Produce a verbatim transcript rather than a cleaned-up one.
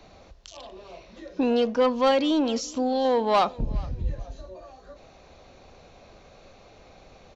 Не говори ни слова.